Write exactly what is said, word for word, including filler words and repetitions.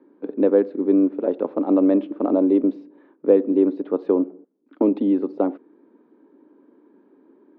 in der Welt zu gewinnen, vielleicht auch von anderen Menschen, von anderen Lebenswelten, Lebenssituationen und die sozusagen